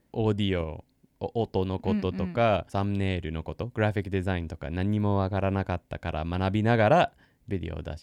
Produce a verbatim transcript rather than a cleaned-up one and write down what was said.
オーディオ、音のこととか、うんうん、サムネイルのこと、グラフィックデザインとか何もわからなかったから学びながらビデオを出し